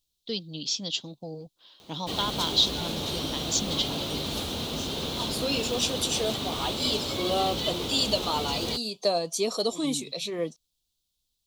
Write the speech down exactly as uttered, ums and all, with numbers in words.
对女性的称呼，然后爸爸是他们对男性的称呼。所以说是就是华裔和本地的马来裔的结合的混血是